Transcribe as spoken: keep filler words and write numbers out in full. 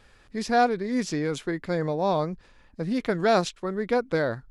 He's had it easy as we came along, and he can rest when we get there.